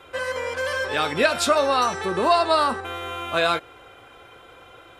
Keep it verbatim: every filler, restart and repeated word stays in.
Jak nie trzoma, to dwoma, a jak